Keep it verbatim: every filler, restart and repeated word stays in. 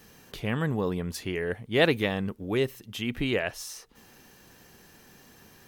Cameron Williams here, yet again, with G P S.